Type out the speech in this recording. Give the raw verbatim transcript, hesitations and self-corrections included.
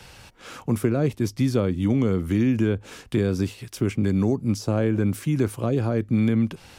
Und vielleicht ist dieser junge Wilde, der sich zwischen den Notenzeilen viele Freiheiten nimmt,